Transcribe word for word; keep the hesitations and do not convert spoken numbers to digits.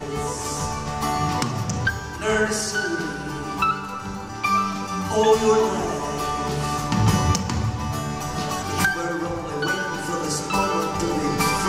Nursery, all your life, you were only waiting for this moment to be